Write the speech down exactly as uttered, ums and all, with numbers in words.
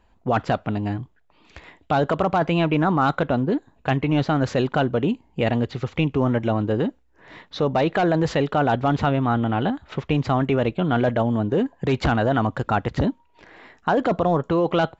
WhatsApp பண்ணுங்கள். இப்போ அதுக்கப்புறம் பார்த்தீங்க அப்படின்னா மார்க்கெட் வந்து கண்டினியூஸாக அந்த செல் கால் படி இறங்குச்சு. ஃபிஃப்டீன் டூ ஹண்ட்ரடில் வந்தது. So by கால்லேருந்து sell call அட்வான்ஸாகவே மாறினால fifteen seventy வரைக்கும் நல்ல டவுன் வந்து ரீச் ஆனதை நமக்கு காட்டுச்சு. அதுக்கப்புறம் ஒரு டூ ஓ கிளாக்